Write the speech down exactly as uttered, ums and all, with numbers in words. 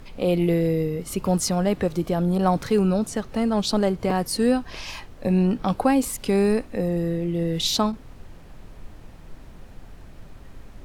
Elle, euh, ces conditions-là peuvent déterminer l'entrée ou non de certains dans le champ de la littérature. Euh, en quoi est-ce que euh, le champ